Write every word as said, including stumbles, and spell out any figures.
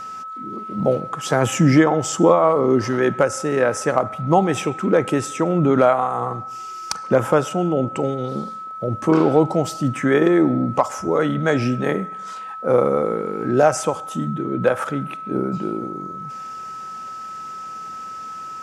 Bon, c'est un sujet en soi, euh, je vais passer assez rapidement, mais surtout la question de la, la façon dont on, on peut reconstituer ou parfois imaginer euh, la sortie de, d'Afrique de, de